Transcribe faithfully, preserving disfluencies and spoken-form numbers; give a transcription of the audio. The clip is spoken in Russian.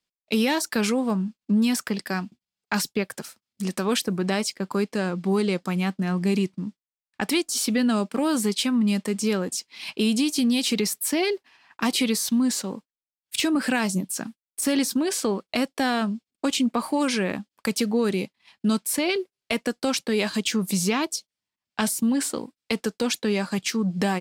Я скажу вам несколько аспектов для того, чтобы дать какой-то более понятный алгоритм. Ответьте себе на вопрос, зачем мне это делать. И идите не через цель, а через смысл. В чем их разница? Цель и смысл — это очень похожие категории, но цель — это то, что я хочу взять, а смысл — это то, что я хочу дать.